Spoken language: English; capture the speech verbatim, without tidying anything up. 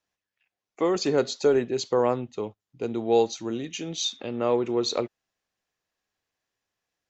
First he had studied Esperanto, then the world's religions, and now it was alchemy.